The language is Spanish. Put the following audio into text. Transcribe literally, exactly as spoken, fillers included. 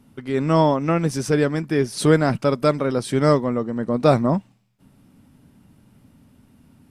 Porque no, no necesariamente suena a estar tan relacionado con lo que me contás, ¿no?